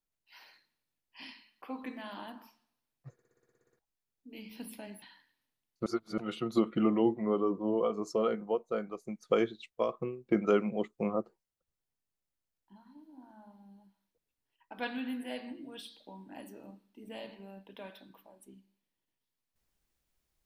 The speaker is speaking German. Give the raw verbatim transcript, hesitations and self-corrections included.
Kognat. Nee, das weiß ich. Das sind sind bestimmt so Philologen oder so. Also es soll ein Wort sein, das in zwei Sprachen denselben Ursprung hat. Ah. Aber nur denselben Ursprung, also dieselbe Bedeutung quasi.